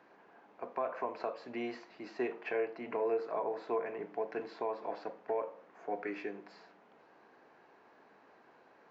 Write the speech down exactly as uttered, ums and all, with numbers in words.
Apart from subsidies, he said charity dollars are also an important source of support for patients.